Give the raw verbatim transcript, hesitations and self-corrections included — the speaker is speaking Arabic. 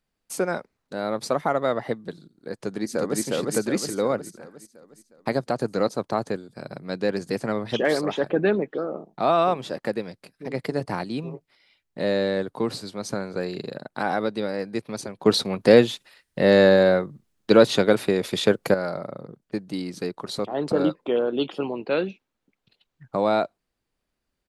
بس انا انا بصراحه انا بقى بحب التدريس أوي، بس مش التدريس اللي هو الحاجه بتاعه الدراسه بتاعه المدارس ديت، انا ما مش بحبش مش صراحه. اكاديميك، اه. اه اه مش اكاديميك، حاجه كده تعليم. آه الكورسز مثلا زي آه بدي اديت مثلا كورس مونتاج. آه دلوقتي شغال في في شركه بتدي زي كورسات. يعني انت ليك ليك في المونتاج؟ هو